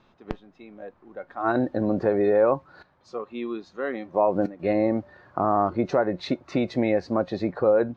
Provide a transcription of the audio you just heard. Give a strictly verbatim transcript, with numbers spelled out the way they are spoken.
division team at Huracan in Montevideo. So he was very involved in the game. Uh, he tried to che- teach me as much as he could.